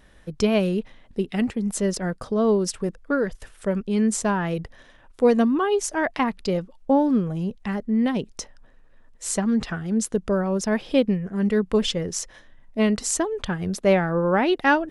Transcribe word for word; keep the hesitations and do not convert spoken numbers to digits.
By day, the entrances are closed with earth from inside, for the mice are active only at night. Sometimes the burrows are hidden under bushes, and sometimes they are right out